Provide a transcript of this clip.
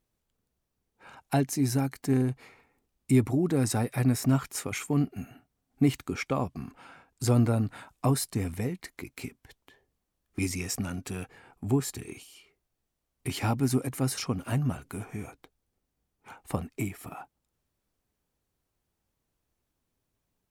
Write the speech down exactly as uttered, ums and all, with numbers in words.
Als sie sagte, ihr Bruder sei eines Nachts verschwunden, nicht gestorben, sondern aus der Welt gekippt, wie sie es nannte, wusste ich, ich habe so etwas schon einmal gehört. Von Eva.